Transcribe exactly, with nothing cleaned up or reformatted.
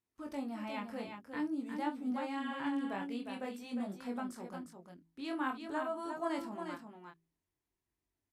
फोथायनो हायाखै आंनि बिदा फंबाया आंनि बागै बेबायदि नंखाय बांसावगोन। बियो माब्लाबाबो गनायथाव नङा।